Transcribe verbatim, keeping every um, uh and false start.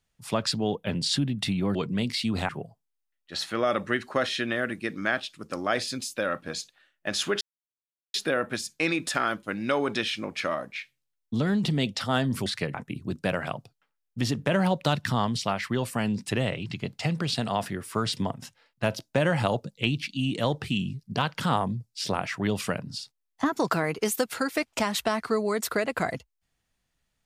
flexible, and suited to your what makes you happy. Just fill out a brief questionnaire to get matched with a licensed therapist and switch therapists anytime for no additional charge. Learn to make time for happy with BetterHelp. Visit betterhelp.com slash realfriends today to get ten percent off your first month. That's BetterHelp, H-E-L-P dot com slash realfriends. Apple Card is the perfect cashback rewards credit card.